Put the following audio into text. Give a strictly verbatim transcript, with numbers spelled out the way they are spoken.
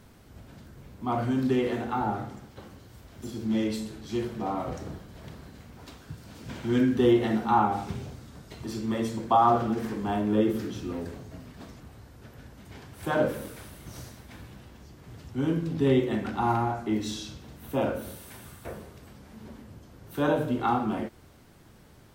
Maar hun D N A is het meest zichtbare. Hun D N A is het meest bepalende voor mijn levensloop. Verf. Hun D N A is verf. Verf die aan mij